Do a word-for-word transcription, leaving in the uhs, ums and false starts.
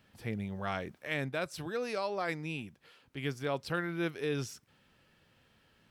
entertaining ride. And that's really all I need, because the alternative is